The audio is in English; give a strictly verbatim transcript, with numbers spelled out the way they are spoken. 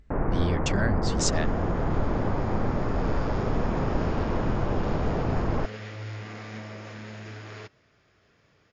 "The year turns," he said.